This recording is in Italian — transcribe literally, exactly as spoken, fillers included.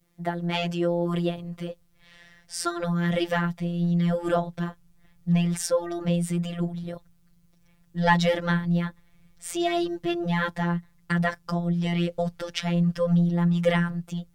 dal Medio Oriente sono arrivate in Europa nel solo mese di luglio. La Germania si è impegnata ad accogliere ottocentomila migranti